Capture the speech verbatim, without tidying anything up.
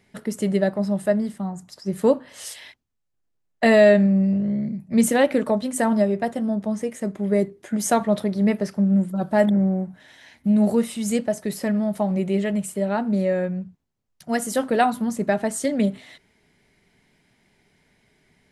que c'était des vacances en famille, enfin, c'est parce que c'est faux. Euh, mais c'est vrai que le camping, ça, on n'y avait pas tellement pensé que ça pouvait être plus simple, entre guillemets, parce qu'on ne va pas nous, nous refuser parce que seulement, enfin, on est des jeunes, et cetera. Mais euh, ouais, c'est sûr que là, en ce moment, c'est pas facile, mais